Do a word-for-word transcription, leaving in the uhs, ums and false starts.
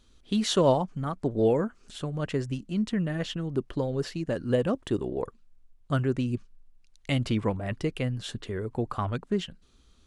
He saw not the war so much as the international diplomacy that led up to the war, under the anti-romantic and satirical comic vision.